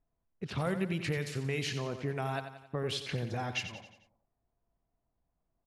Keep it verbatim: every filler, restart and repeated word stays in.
it's hard to be transformational if you're not first transactional.